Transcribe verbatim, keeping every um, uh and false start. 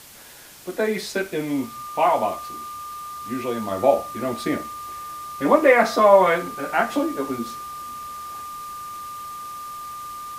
But they sit in file boxes, usually in my vault. You don't see them. And one day I saw, actually it was